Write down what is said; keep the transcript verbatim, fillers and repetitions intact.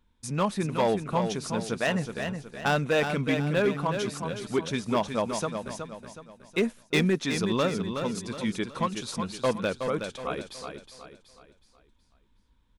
does not involve consciousness of anything, and there can be no consciousness which is not of something. If images alone constituted consciousness of their prototypes,